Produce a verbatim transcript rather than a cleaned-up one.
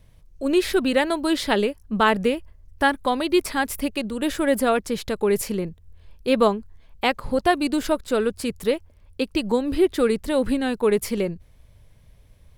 ঊনিশশো বিরানব্বই সালে, বার্দে তাঁর কমেডি ছাঁচ থেকে দূরে সরে যাওয়ার চেষ্টা করেছিলেন এবং এক হোতা বিদূষক চলচ্চিত্রে একটি গম্ভীর চরিত্রে অভিনয় করেছিলেন।